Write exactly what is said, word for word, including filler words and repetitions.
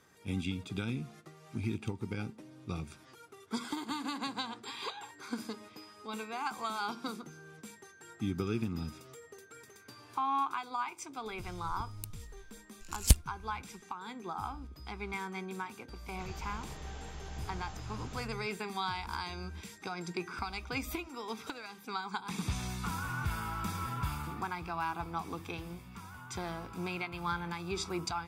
Angie, today we're here to talk about love. What about love? Do you believe in love? Oh, I like to believe in love. I'd, I'd like to find love. Every now and then you might get the fairy tale. And that's probably the reason why I'm going to be chronically single for the rest of my life. When I go out, I'm not looking to meet anyone, and I usually don't